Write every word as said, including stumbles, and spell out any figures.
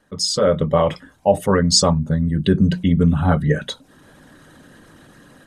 said about offering something you didn't even have yet.